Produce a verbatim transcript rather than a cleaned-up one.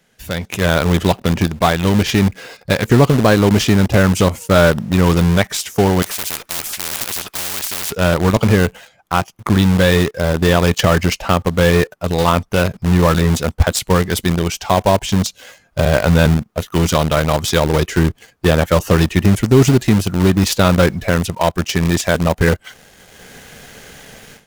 think, uh, and we've looked into the buy low machine. Uh, if you're looking to buy low machine in terms of, uh, you know, the next four weeks, uh, we're looking here at Green Bay, uh, the L A Chargers, Tampa Bay, Atlanta, New Orleans, and Pittsburgh has been those top options. Uh, and then it goes on down, obviously, all the way through the N F L thirty-two teams. So those are the teams that really stand out in terms of opportunities heading up here.